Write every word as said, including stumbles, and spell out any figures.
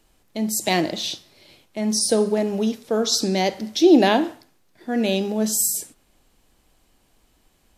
in Spanish. And so when we first met Gina, her name was